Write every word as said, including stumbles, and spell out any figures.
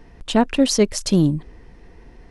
Chapter sixteen.